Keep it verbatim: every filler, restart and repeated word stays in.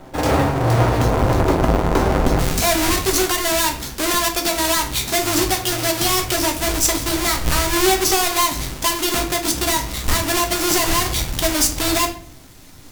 El martes en carnaval, una gata de Nadal, necesito quince días que se feliz al final. A mí me gusta bailar, también me puedes tirar, algunas veces hablar que me estira.